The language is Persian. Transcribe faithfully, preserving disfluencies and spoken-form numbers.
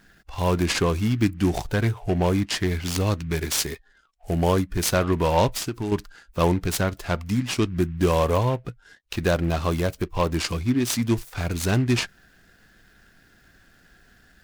پادشاهی به دختر همای چهرزاد برسه. همای پسر رو به آب سپرد و اون پسر تبدیل شد به داراب که در نهایت به پادشاهی رسید و فرزندش